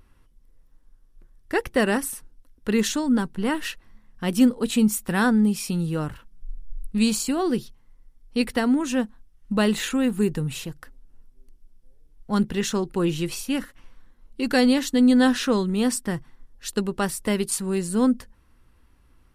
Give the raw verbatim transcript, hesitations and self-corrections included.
Как-то раз пришел на пляж один очень странный сеньор, веселый и к тому же большой выдумщик. Он пришел позже всех и, конечно, не нашел места, чтобы поставить свой зонт,